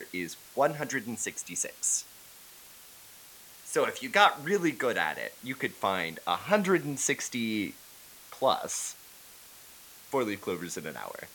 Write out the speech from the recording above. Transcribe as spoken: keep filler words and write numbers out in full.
is one hundred sixty-six. So if you got really good at it, you could find one hundred sixty plus four-leaf clovers in an hour.